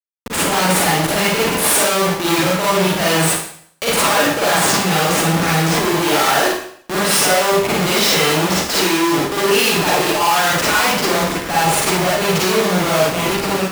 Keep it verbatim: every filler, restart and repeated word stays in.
one sense. And I think it's so beautiful because it's hard for us to know sometimes who we are. We're so conditioned to believe that we are tied to our success, to what we do in the world, and